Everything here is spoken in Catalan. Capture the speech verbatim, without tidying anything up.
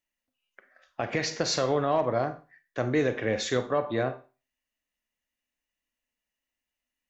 Aquesta segona obra, també de creació pròpia,